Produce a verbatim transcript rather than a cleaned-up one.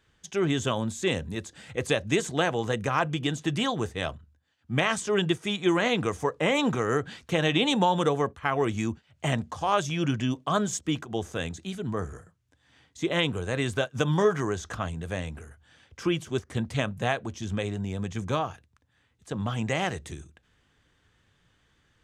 master his own sin. It's, it's at this level that God begins to deal with him. Master and defeat your anger, for anger can at any moment overpower you and cause you to do unspeakable things, even murder. See, anger, that is the, the murderous kind of anger, treats with contempt that which is made in the image of God. It's a mind attitude.